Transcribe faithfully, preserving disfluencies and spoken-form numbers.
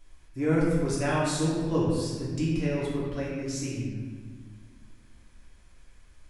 The earth was now so close that details were plainly seen.